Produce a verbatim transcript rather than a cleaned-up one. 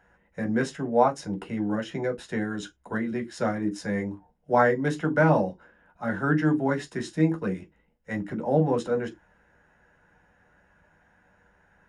and Mister Watson came rushing upstairs, greatly excited, saying, "Why, Mister Bell, I heard your voice distinctly and could almost understand."